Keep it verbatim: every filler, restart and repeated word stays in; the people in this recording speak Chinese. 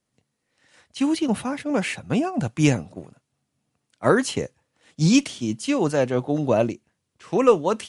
究竟发生了什么样的变故呢？而且遗体就在这公馆里，除了我体